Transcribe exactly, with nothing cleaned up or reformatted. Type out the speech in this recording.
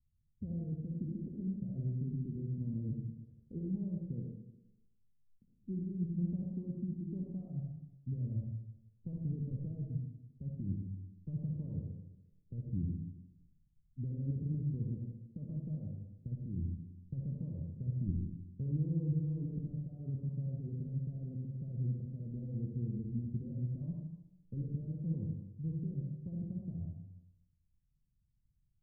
Cara, eu só queria chegar em casa se ele tivesse uma noite. Falei, moça, seguinte, não passou aqui, o que, que eu faço? Dela, posso ver passagem? Tá aqui. Passaporte? Tá aqui. Daí olha pra minha esposa, sua passagem? Tá aqui. Passaporte? Tá aqui. Olhou, olhou, olhou pra minha cara da passagem, olhou pra minha cara da passagem, olhou pra cara dela, olhou pro documento dela e tal. Olhou pra ela e falou, você pode passar.